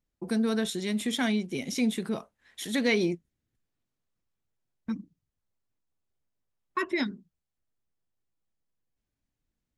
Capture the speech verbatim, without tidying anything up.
更多的时间去上一点兴趣课，是这个意思。嗯，他这样，